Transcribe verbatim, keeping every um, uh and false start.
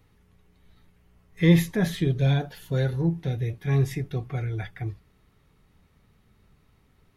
Esta ciudad fue ruta de tránsito para las campañas de Napoleón.